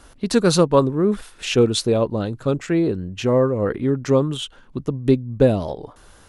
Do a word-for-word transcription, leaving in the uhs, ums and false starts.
He took us up on the roof, showed us the outlying country, and jarred our eardrums with the big bell.